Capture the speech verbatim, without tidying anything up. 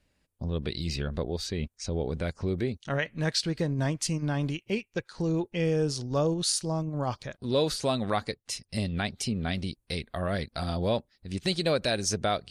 a little bit easier, but we'll see. So what would that clue be? All right. Next week in nineteen ninety-eight, the clue is low slung rocket. Low slung rocket in nineteen ninety-eight. All right. Uh, well, if you think you know what that is about,